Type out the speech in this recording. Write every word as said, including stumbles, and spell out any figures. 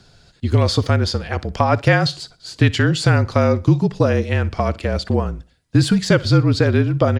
You can also find us on Apple Podcasts, Stitcher, SoundCloud, Google Play, and Podcast One. This week's episode was edited by